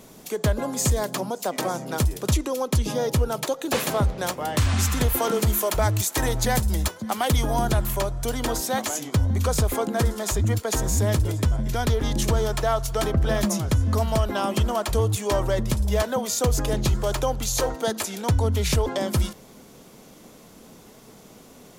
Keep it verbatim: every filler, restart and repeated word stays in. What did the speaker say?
Get that know me say I come out apart now, but you don't want to hear it when I'm talking the fact now. You still follow me for back, you still check me. Am I the one at for Tori most sexy? Because of ordinary message when person sent me. You don't reach where your doubts don't plenty. Come on now, you know I told you already. Yeah, I know it's so sketchy, but don't be so petty. No go to show envy.